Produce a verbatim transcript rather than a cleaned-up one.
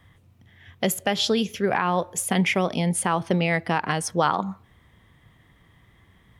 especially throughout Central and South America as well.